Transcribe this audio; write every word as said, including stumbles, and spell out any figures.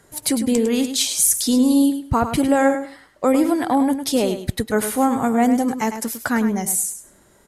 to be rich, skinny, popular, or even own a cape to perform a random act of kindness.